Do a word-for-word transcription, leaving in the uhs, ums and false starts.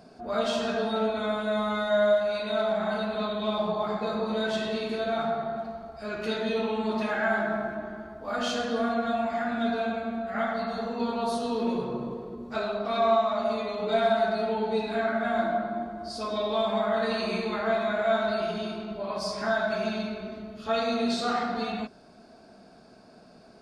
وأشهد أن لا إله إلا الله وحده لا شريك له الكبير المتعال، وأشهد أن محمدًا عبده ورسوله القائل بادروا بالأعمال صلى الله عليه وعلى آله وأصحابه خير صحبه.